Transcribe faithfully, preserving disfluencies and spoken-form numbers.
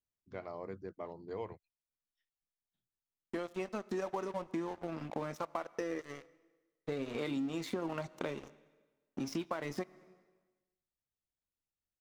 ganadores del Balón de Oro. Yo siento, estoy de acuerdo contigo con, con esa parte de, de el inicio de una estrella. Y sí, parece